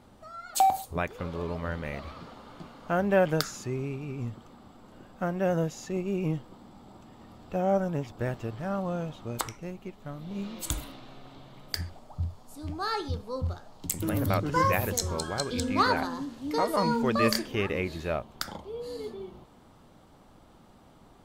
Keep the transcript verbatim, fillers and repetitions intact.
Like from The Little Mermaid. Under the sea, under the sea. Darling, it's better now worse, but to take it from me. Complain about the status quo. Why would you do that? How long before this kid ages up?